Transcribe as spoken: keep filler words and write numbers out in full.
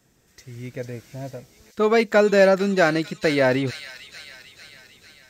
ठीक है, देखते हैं तब। तो भाई कल देहरादून जाने की तैयारी